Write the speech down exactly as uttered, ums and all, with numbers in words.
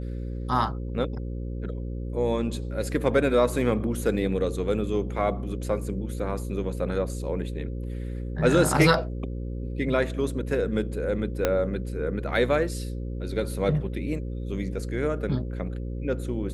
Ah. Ne? Genau. Und es gibt Verbände, da darfst du nicht mal einen Booster nehmen oder so. Wenn du so ein paar Substanzen im Booster hast und sowas, dann darfst du es auch nicht nehmen. Also ja, es ging, also, ging leicht los mit, mit, mit, mit, mit, mit Eiweiß, also ganz normal Protein, so wie sich das gehört. Dann kam Kreatin dazu,